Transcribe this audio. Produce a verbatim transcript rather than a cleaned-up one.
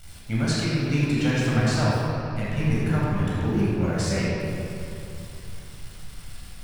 You must give me leave to judge for myself, and pay me the compliment to believe what I say.